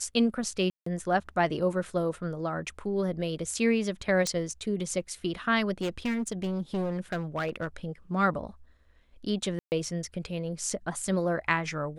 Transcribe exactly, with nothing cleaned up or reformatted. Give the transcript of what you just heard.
Incrustations left by the overflow from the large pool had made a series of terraces two to six feet high with the appearance of being hewn from white or pink marble, each of the basins containing a similar azure